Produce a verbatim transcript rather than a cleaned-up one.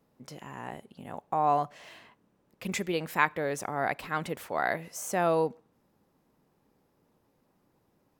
uh, you know, all contributing factors are accounted for. So